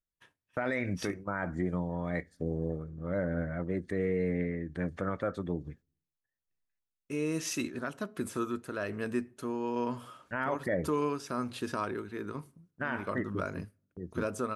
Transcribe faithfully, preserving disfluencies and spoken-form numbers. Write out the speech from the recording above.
Salento, Sì. immagino, ecco, eh, avete prenotato dove? E sì, in realtà ha pensato tutto lei, mi ha detto Ah, ok. Porto San Cesario, credo, non mi Ah, sì, ricordo sì, sì, bene, sì, sì. quella zona